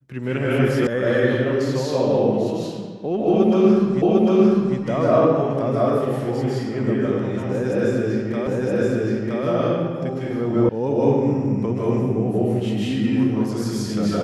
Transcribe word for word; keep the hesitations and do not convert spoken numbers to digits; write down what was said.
Primeira refeição é só almoços, ou quando e tal, contada de fosse cedo, dez, dez, dez, dez, tem que ver o pão, pão, ovo, xixi, coisa assim.